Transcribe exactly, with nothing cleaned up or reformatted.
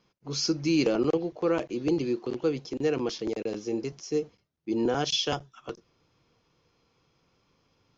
gusudira no gukora ibindi bikorwa bikenera amashanyarazi ndetse binasha abaturage